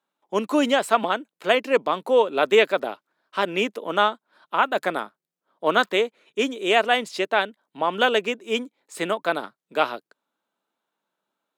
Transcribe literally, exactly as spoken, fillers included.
ᱩᱱᱠᱩ ᱤᱧᱟᱹᱜ ᱥᱟᱢᱟᱱ ᱯᱷᱞᱟᱭᱤᱴ ᱨᱮ ᱵᱟᱝᱠᱚ ᱞᱟᱫᱮ ᱟᱠᱟᱫᱟ ᱟᱨ ᱱᱤᱛ ᱚᱱᱟ ᱟᱫ ᱟᱠᱟᱱᱟ ᱚᱱᱟᱛᱮ ᱤᱧ ᱮᱭᱟᱨᱞᱟᱭᱮᱱᱥ ᱪᱮᱛᱟᱱ ᱢᱟᱢᱞᱟ ᱞᱟᱹᱜᱤᱫ ᱤᱧ ᱥᱮᱱᱚᱜ ᱠᱟᱱᱟ ᱾ (ᱜᱟᱦᱟᱠ)